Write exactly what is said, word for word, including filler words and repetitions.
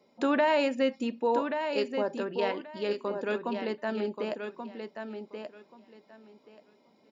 Tura es de tipo es ecuatorial de tipo, y el control completamente, y el control completamente